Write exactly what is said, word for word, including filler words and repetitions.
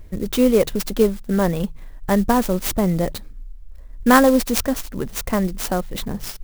Juliet was to give the money, and Basil to spend it. Mallow was disgusted with this candid selfishness,